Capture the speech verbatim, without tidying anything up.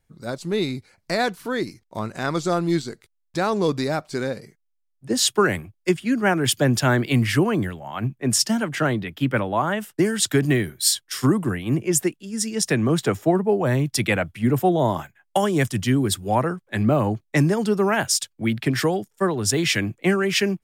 That's me, ad-free on Amazon Music. Download the app today. This spring, if you'd rather spend time enjoying your lawn instead of trying to keep it alive, there's good news. TruGreen is the easiest and most affordable way to get a beautiful lawn. All you have to do is water and mow, and they'll do the rest. Weed control, fertilization, aeration,